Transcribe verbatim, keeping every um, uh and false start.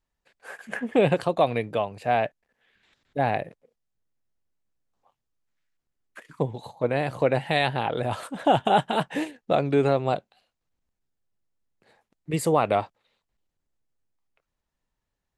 ข้าวกล่องหนึ่งกล่องใช่ได้โอ้โหคนให้คนให้อาหารเลยเหรอฟังดูธรรมะมีสวัสดิ์เหรอ